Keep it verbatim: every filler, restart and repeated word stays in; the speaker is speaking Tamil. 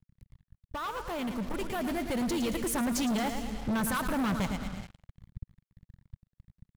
பாவக்காய் எனக்கு பிடிக்காதுன்னு தெரிஞ்சு எதுக்கு சமைச்சீங்க? நான் சாப்பிட மாட்டேன்.